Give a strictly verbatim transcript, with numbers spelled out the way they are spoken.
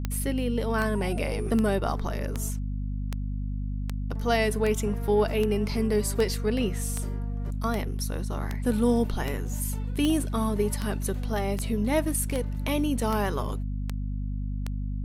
silly little anime game, the mobile players. The players waiting for a Nintendo Switch release. I am so sorry. The lore players. These are the types of players who never skip any dialogue.